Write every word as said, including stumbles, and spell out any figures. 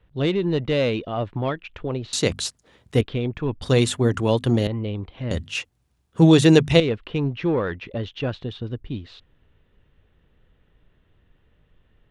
Late in the day of March twenty-sixth, they came to a place where dwelt a man named Hedge, who was in the pay of King George as Justice of the Peace.